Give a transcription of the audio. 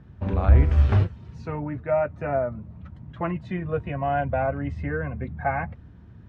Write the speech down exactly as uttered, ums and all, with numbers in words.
Light. So we've got um, twenty-two lithium ion batteries here in a big pack.